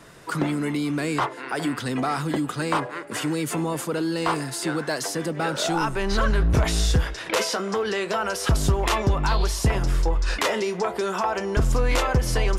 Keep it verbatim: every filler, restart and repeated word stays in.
Community made, are you claim by who you claim? If you ain't from off of the land, see what that says about you. I've been under pressure, esa no le ganas, hustle on what I was saying for. Lately working hard enough for y'all to say I'm